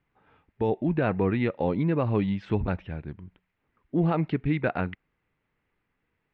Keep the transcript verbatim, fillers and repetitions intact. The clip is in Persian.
با او درباره آیین بهایی صحبت کرده بود. او هم که پی به عقیده